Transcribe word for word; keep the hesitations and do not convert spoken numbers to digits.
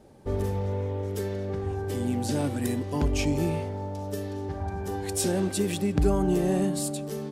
Kým zavriem oči, chcem ti vždy doniesť